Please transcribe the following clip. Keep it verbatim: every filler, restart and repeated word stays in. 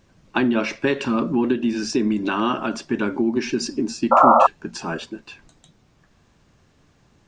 Ein Jahr später wurde dieses Seminar als Pädagogisches Institut bezeichnet.